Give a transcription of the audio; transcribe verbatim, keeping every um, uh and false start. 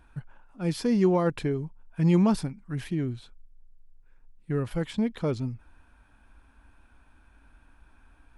I say you are too, and you mustn't refuse. Your affectionate cousin,